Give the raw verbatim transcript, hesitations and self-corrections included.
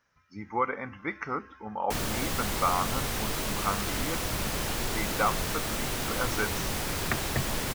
Sie wurde entwickelt, um auf Nebenbahnen und um Randierten den Dampfbetrieb zu ersetzen.